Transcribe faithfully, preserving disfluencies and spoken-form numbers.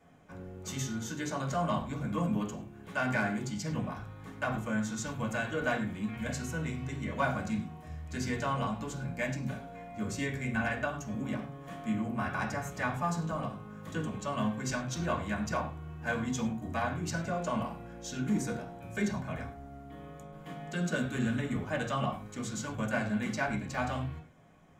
其实世界上的蟑螂有很多很多种，大概有几千种吧。大部分是生活在热带雨林、原始森林的野外环境里。这些蟑螂都是很干净的，有些可以拿来当宠物养，比如马达加斯加发声蟑螂，这种蟑螂会像知了一样叫。还有一种古巴绿香蕉蟑螂，是绿色的，非常漂亮。真正对人类有害的蟑螂，就是生活在人类家里的家蟑。